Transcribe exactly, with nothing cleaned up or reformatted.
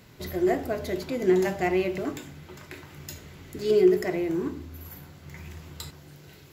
வச்சுக்கோங்க. குறைச்சி வச்சுட்டு இது நல்லா கரையட்டும். ஜீனி வந்து கரையணும்.